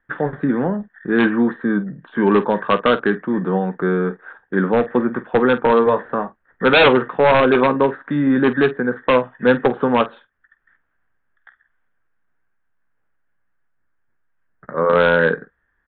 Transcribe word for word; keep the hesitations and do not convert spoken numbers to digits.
Offensivement, ils jouent sur, sur le contre-attaque et tout, donc euh, ils vont poser des problèmes pour le Barça. Mais d'ailleurs, je crois Lewandowski, il est blessé, n'est-ce pas? Même pour ce match. Ouais,